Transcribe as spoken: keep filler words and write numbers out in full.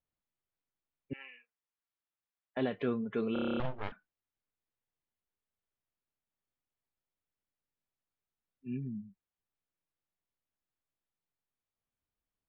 Ừm. Hay là trường trường lâu hả? Ừm.